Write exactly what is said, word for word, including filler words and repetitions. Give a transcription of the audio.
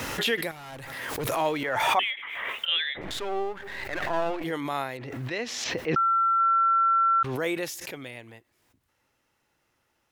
Your God with all your heart, soul, and all your mind. This is the greatest commandment.